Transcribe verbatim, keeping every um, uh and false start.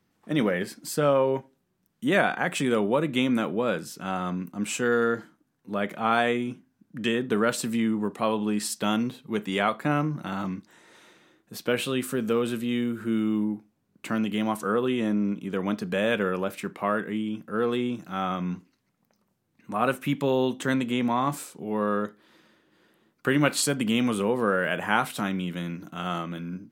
Anyways, so yeah, actually though, what a game that was. Um, I'm sure like I did, the rest of you were probably stunned with the outcome, um, especially for those of you who turned the game off early and either went to bed or left your party early. Um, a lot of people turned the game off or pretty much said the game was over at halftime even, um, and